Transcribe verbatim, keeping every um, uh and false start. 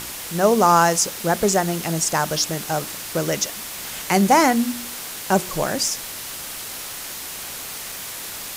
no laws representing an establishment of religion. And then, of course,